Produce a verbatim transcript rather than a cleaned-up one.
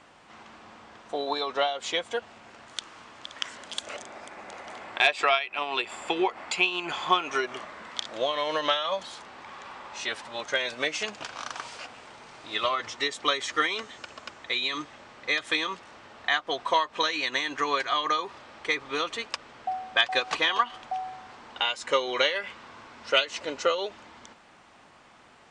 four-wheel drive shifter. That's right, only fourteen hundred one-owner miles. Shiftable transmission. Your large display screen. A M, F M, Apple CarPlay and Android Auto capability. Backup camera. Ice cold air. Traction control.